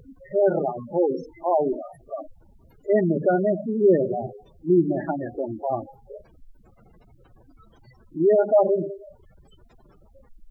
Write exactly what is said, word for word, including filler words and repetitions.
Herran pois aurasta, emmekä me tiedä, minne hänet on pantu. Pietari